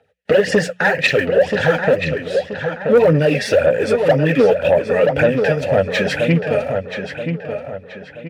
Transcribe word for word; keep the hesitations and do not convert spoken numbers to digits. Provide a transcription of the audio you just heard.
But is this actually what happens? Warren Naser is a family law partner at Pennington's Manchester Cooper.